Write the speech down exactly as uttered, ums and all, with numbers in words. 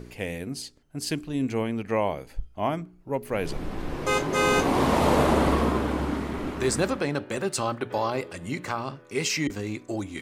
cans, and simply enjoying the drive. I'm Rob Fraser. There's never been a better time to buy a new car, S U V or ute.